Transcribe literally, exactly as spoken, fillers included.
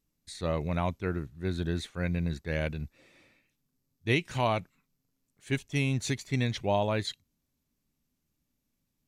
So went out there to visit his friend and his dad, and they caught fifteen, sixteen-inch walleyes,